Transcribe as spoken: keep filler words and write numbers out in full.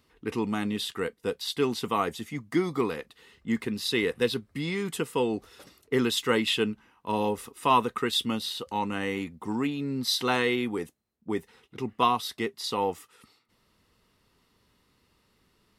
little manuscript that still survives. If you Google it, you can see it. There's a beautiful illustration of Father Christmas on a green sleigh with with little baskets of